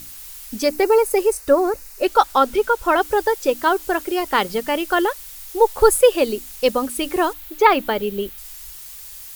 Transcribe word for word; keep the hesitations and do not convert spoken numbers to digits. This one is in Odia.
ଯେତେବେଳେ ସେହି ଷ୍ଟୋର ଏକ ଅଧିକ ଫଳପ୍ରଦ ଚେକ୍ଆଉଟ୍ ପ୍ରକ୍ରିୟା କାର୍ଯ୍ୟକାରୀ କଲା, ମୁଁ ଖୁସି ହେଲି ଏବଂ ଶୀଘ୍ର ଯାଇପାରିଲି।